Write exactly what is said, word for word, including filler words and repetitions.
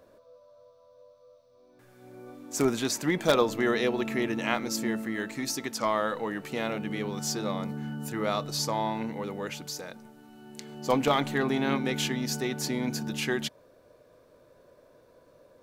So with just three pedals, we were able to create an atmosphere for your acoustic guitar or your piano to be able to sit on throughout the song or the worship set. So I'm John Carolino. Make sure you stay tuned to the church